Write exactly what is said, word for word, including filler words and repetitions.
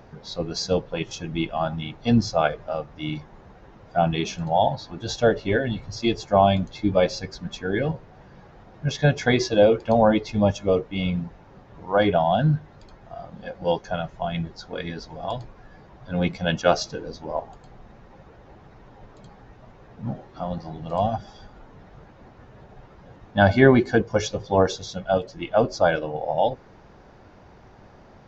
So the sill plate should be on the inside of the foundation wall. So we'll just start here, and you can see it's drawing two by six material. I'm just going to trace it out. Don't worry too much about being right on. Um, it will kind of find its way as well, and we can adjust it as well. Oh, that one's a little bit off. Now here we could push the floor system out to the outside of the wall.